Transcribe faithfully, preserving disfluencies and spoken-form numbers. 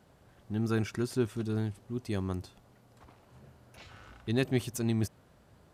Nimm seinen Schlüssel für den Blutdiamant. Erinnert mich jetzt an die Mission.